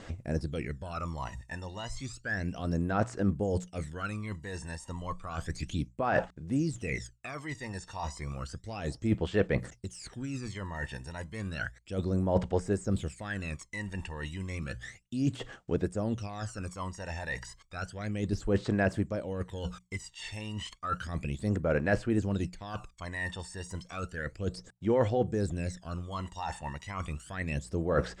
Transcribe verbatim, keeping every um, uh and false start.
and it's about your bottom line. And the less you spend on the nuts and bolts of running your business, the more profits you keep. But these days, everything is costing more. Supplies, people, shipping. It squeezes your margins, and I've been there, juggling multiple systems for finance, inventory, you name it, each with its own costs and its own set of headaches. That's why I made the switch to NetSuite by Oracle. It's changed our company. Think about it. NetSuite is one of the top financial systems out there. It puts your whole business on one platform, accounting, finance, the works.